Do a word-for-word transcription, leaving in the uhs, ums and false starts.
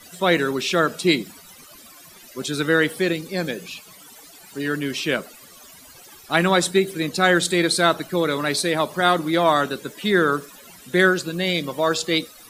fighter with sharp teeth, which is a very fitting image for your new ship. I know I speak for the entire state of South Dakota when I say how proud we are that the pier bears the name of our state